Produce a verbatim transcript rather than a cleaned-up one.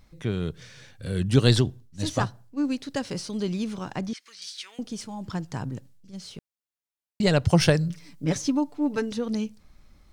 que, euh, du réseau, n'est-ce C'est pas ça. Oui, oui, tout à fait. Ce sont des livres à disposition qui sont empruntables, bien sûr. Et à la prochaine. Merci beaucoup. Bonne journée.